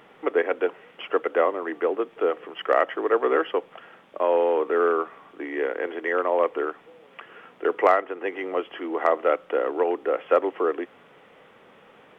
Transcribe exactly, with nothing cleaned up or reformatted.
but they had to strip it down and rebuild it uh, from scratch or whatever there. So, oh, they're, the uh, engineer and all that, their their plans and thinking was to have that uh, road uh, settled for at least